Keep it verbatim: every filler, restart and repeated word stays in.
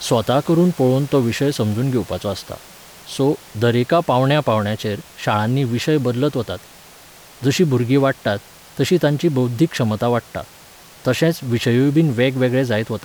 स्वता करून पळोवन तो विशय समजून घेवपाचो आसता. सो, दरेका पावंड्या पावंड्याचेर शाळांनी विशय बदलत वतात. जशीं भुरगीं वाडटात, तशी तांची बौध्दीक क्षमता वाडटा. तशेंच विशयूयबीन वेगवेगळे जायत वतात.